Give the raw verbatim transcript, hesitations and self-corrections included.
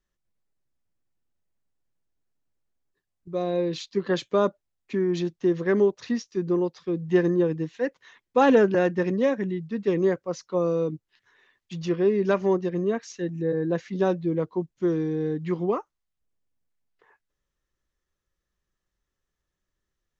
Bah, je te cache pas que j'étais vraiment triste dans notre dernière défaite. Pas la, la dernière, les deux dernières, parce que euh, je dirais l'avant-dernière, c'est le- la finale de la Coupe euh, du Roi.